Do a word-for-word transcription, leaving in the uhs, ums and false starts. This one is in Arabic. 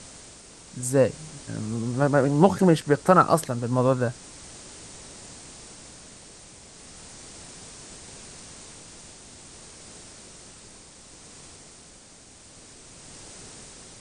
ازاي؟ ما- ما- مخي مش بيقتنع اصلا بالموضوع ده.